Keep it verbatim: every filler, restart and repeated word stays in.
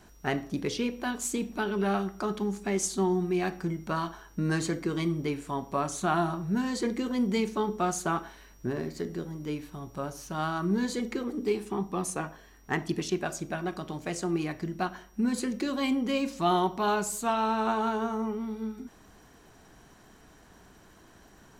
Un petit péché par-ci par-là, quand on fait son mea culpa. Monsieur le curé ne défend pas ça, monsieur le curé ne défend pas ça, monsieur le curé ne défend pas ça, monsieur le curé ne défend pas ça. Un petit péché par-ci par-là, quand on fait son mea culpa. Monsieur le curé ne défend pas ça.